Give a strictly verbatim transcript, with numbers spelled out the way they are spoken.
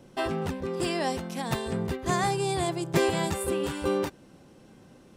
Here I come, hugging everything I see.